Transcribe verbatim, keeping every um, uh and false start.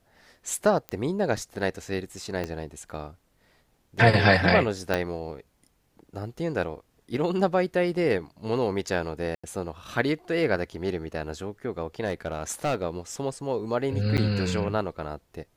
スターってみんなが知ってないと成立しないじゃないですか。はいで、はいはい。今の時代も、なんて言うんだろう。いろんな媒体でものを見ちゃうので、そのハリウッド映画だけ見るみたいな状況が起きないから、スターがもうそもそも生まれうにくい土壌ーん。なのかなって。